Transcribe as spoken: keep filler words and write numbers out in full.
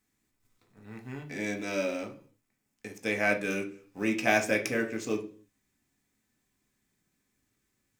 Mm-hmm. And uh, if they had to recast that character, so